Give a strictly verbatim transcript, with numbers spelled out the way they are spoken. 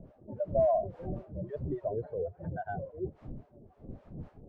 แล้วก็ ยู เอส บี สองจุดศูนย์ นะฮะ